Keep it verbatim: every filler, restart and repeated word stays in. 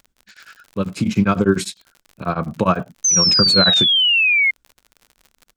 love teaching others. Uh, but, you know, in terms of actually